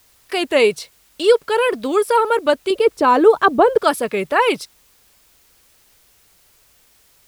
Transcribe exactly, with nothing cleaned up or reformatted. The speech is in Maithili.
सकैत अछि? ई उपकरण दूरसँ हमर बत्तीकेँ चालू आ बन्द कऽ सकैत अछि?